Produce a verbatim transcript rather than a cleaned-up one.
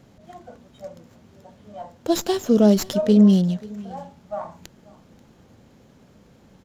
поставь уральские пельмени